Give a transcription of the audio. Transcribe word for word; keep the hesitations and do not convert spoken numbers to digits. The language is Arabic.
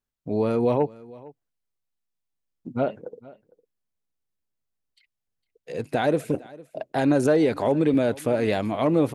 و- وأهو. لا، أنت عارف، أنا زيك عمري ما أتف... يعني عمري ما